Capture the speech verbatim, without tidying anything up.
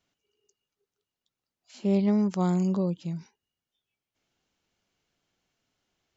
фильм ван гоги